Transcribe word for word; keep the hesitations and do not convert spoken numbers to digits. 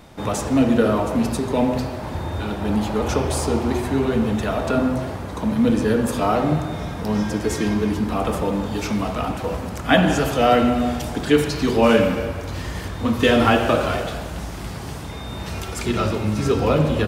Was immer wieder auf mich zukommt, wenn ich Workshops durchführe in den Theatern, kommen immer dieselben Fragen und deswegen will ich ein paar davon hier schon mal beantworten. Eine dieser Fragen betrifft die Rollen und deren Haltbarkeit. Es geht also um diese Rollen, die hier